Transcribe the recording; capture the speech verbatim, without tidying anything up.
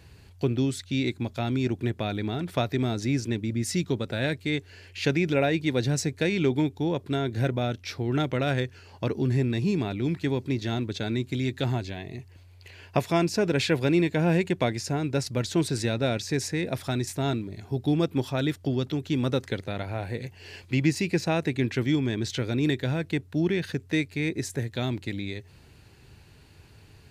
Kunduz की एक मकामी रुकने पार्लिमान फातिमा अजीज़ ने बीबीसी को बताया कि शदीद लड़ाई की वजह से कई लोगों को अपना घर बार छोड़ना पड़ा है और उन्हें नहीं मालूम कि वो अपनी जान बचाने के लिए कहाँ जाएं। अफ़गान सदर अशरफ गनी ने कहा है कि पाकिस्तान दस बरसों से ज़्यादा अरसे से अफ़गानिस्तान में हुकूमत मुखालिफ क़ुव्वतों की मदद करता रहा है। बीबीसी के साथ एक इंटरव्यू में मिस्टर गनी ने कहा कि पूरे ख़ित्ते के इस्तेहकाम के लिए